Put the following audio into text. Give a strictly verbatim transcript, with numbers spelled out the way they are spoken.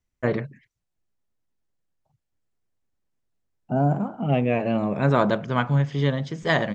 Sério. Ah, caramba. Mas ó, dá pra tomar com refrigerante zero.